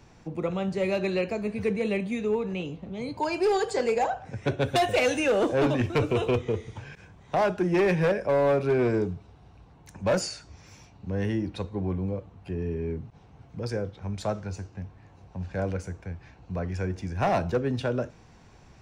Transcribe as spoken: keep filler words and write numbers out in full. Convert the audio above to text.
वो पूरा मन जाएगा। अगर लड़का करके कर दिया, लड़की हो तो नहीं, यानी कोई भी हो चलेगा, बस हेल्दी हो। हो। हाँ तो ये है, और बस मैं ही सबको बोलूँगा कि बस यार हम साथ कर सकते हैं, हम ख्याल रख सकते हैं, बाकी सारी चीज़ें हाँ जब इंशाल्लाह